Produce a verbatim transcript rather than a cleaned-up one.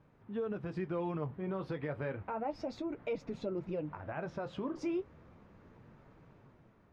Yo necesito uno y no sé qué hacer. Adarsasur es tu solución. ¿Adarsasur? Sí.